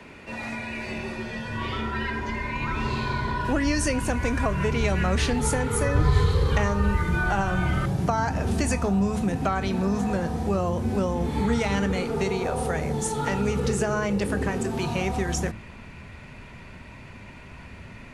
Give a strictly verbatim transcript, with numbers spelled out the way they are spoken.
We're using something called video motion sensing, and um, bo physical movement, body movement, will will reanimate video frames, and we've designed different kinds of behaviors that